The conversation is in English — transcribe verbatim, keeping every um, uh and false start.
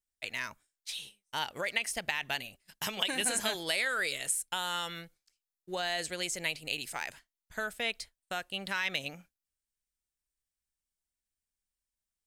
right now. Uh, right next to Bad Bunny. I'm like, this is hilarious. Um, was released in nineteen eighty-five. Perfect fucking timing.